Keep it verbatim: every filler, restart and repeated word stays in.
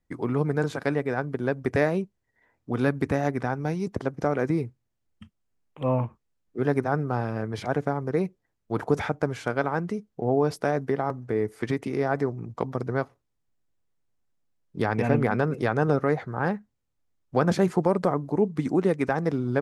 يقول لهم ان انا شغال يا جدعان باللاب بتاعي، واللاب بتاعي يا جدعان ميت، اللاب بتاعه القديم. اه. يقول يا جدعان ما مش عارف اعمل ايه، والكود حتى مش شغال عندي، وهو يسطا قاعد بيلعب في جي تي ايه عادي ومكبر دماغه. يعني فاهم، يعني يعني انا يعني انا اللي رايح معاه، وانا شايفه برضه على الجروب بيقول يا جدعان اللاب